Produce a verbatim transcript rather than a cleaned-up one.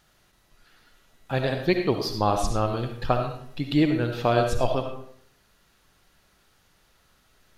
Eine Entwicklungsmaßnahme kann gegebenenfalls auch im